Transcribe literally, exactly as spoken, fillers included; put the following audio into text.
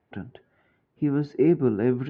He was able every